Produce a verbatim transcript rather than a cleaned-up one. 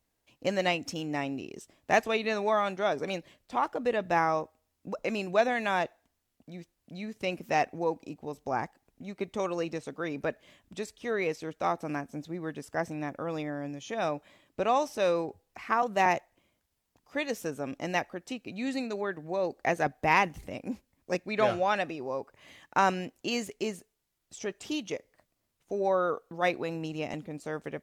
in the nineteen nineties. That's why you did the war on drugs. I mean, talk a bit about, I mean, whether or not you you think that woke equals black. You could totally disagree, but just curious your thoughts on that since we were discussing that earlier in the show, but also how that criticism and that critique, using the word woke as a bad thing, like we don't yeah. want to be woke, um, is is strategic for right-wing media and conservative